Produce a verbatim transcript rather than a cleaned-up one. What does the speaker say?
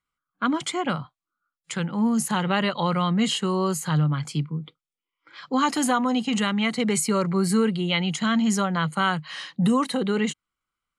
اما چرا؟ چون او سرور آرامش و سلامتی بود. او حتی زمانی که جمعیت بسیار بزرگی یعنی چند هزار نفر دور تا دورش